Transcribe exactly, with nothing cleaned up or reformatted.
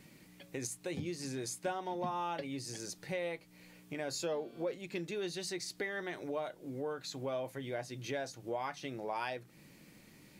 His th he uses his thumb a lot. He uses his pick. You know, so what you can do is just experiment what works well for you. I suggest watching live